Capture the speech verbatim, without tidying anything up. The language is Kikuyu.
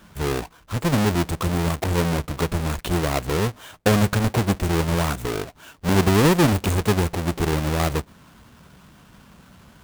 hatarĩ mũthutũkanio wa kũheo motungata ma kĩwatho ona kana kũgitĩrwo nĩ watho. Mũndũ wothe nĩ kĩhoto gĩa kũgitĩrwo nĩ watho